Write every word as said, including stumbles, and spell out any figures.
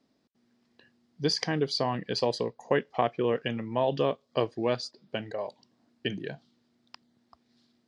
This kind of song is also quite popular in Malda of West Bengal, India.